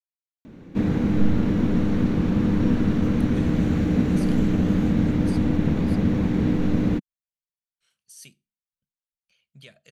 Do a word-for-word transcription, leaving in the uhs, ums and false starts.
Sí, ya.